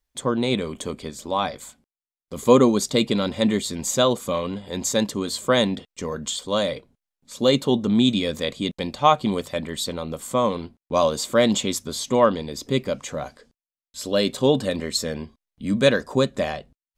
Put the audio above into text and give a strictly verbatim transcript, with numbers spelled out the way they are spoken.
tornado took his life. The photo was taken on Henderson's cell phone and sent to his friend, George Slay. Slay told the media that he had been talking with Henderson on the phone while his friend chased the storm in his pickup truck. Slay told Henderson, "You better quit that.